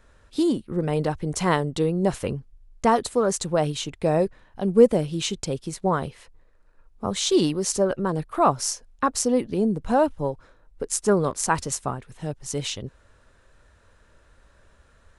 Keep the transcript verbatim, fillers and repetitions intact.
He remained up in town doing nothing, doubtful as to where he should go and whither he should take his wife, while she was still at Manor Cross, absolutely in the purple, but still not satisfied with her position.